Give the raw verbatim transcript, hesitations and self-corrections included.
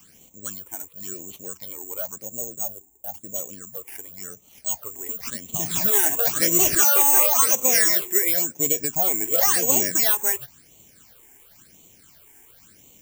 when you kind of knew it was working or whatever, but I've never gotten to ask you about it when you're both sitting here awkwardly at the same time. It was so awkward. It was pretty awkward at the time as well, yeah, it was it? pretty awkward.